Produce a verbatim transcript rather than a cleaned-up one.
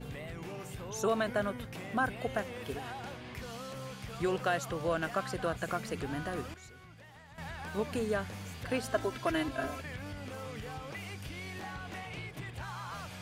Suomentanut Markku Päkkilä. Julkaistu vuonna kaksituhattakaksikymmentäyksi. Lukija Krista Putkonen Öö.